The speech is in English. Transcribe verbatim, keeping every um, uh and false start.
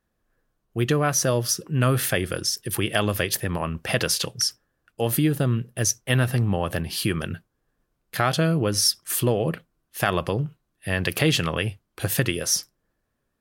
We do ourselves no favours if we elevate them on pedestals, or view them as anything more than human. Carter was flawed, fallible, and occasionally perfidious.